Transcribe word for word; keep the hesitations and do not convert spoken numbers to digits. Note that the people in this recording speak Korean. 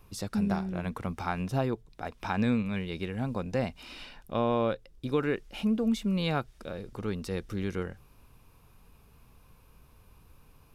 시작한다라는 음. 그런 반사욕 반응을 얘기를 한 건데 어, 이거를 행동심리학으로 이제 분류를